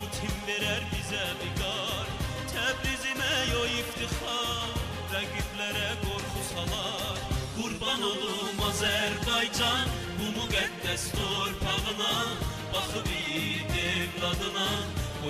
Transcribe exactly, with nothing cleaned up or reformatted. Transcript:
Tim verer bize bigar, Təbrizime yo iftihar, rəqiblere qorxu salar. Qurban olum Azərbaycan, bu müqəddəs torpağına, baxıb yiğit evladına.